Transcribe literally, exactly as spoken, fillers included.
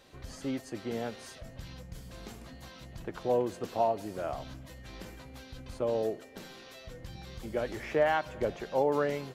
seats against to close the posi valve. So you got your shaft, you got your O-ring,